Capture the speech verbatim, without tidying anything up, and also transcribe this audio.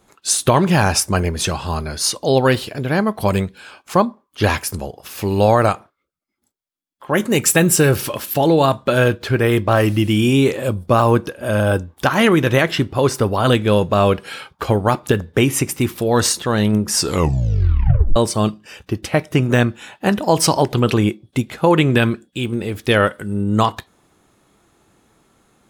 Stormcast, my name is Johannes Ulrich and today I'm recording from Jacksonville, Florida. Great and extensive follow-up uh, today by Didier about a diary that he actually posted a while ago about corrupted base sixty-four strings, uh, also on detecting them and also ultimately decoding them even if they're not